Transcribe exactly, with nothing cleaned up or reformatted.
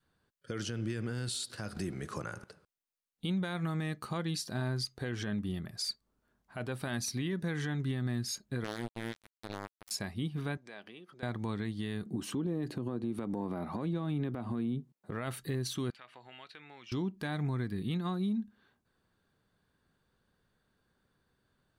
پرژن بی ام اس تقدیم می کند. این برنامه کاری است از پرژن بی ام اس. هدف اصلی پرژن بی ام اس ارائه صحیح و دقیق درباره اصول اعتقادی و باورهای آیین بهایی، رفع سوء تفاهمات موجود در مورد این آیین